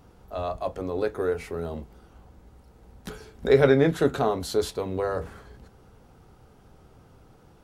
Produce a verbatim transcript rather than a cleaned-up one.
uh, up in the licorice room. They had an intercom system where